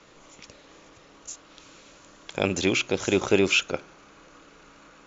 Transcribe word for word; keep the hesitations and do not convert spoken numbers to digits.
андрюшка хрю хрюшка